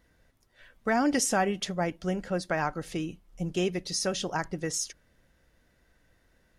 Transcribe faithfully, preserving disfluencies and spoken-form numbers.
Brown decided to write Blincoe's biography and gave it to social activist